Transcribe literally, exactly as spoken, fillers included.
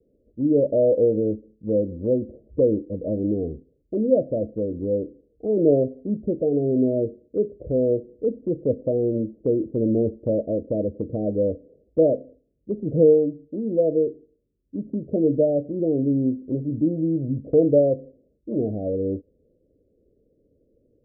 We are all over the great state of Illinois. And yes, I say great. I know, we pick on Illinois. It's cool. It's just a fun state for the most part outside of Chicago. But this is home. We love it. We keep coming back. We don't leave. And if we do leave, we come back. You know how it is.